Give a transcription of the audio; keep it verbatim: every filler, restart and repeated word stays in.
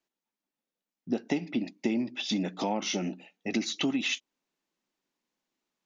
Da temp in temp s'inacorschan eir ils turistas.